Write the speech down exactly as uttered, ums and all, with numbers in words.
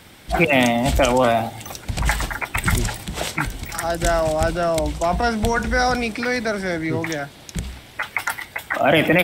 क्या हुआ है? आ जाओ आ जाओ वापस बोट पे आओ, निकलो इधर से, अभी हो गया। अरे इतने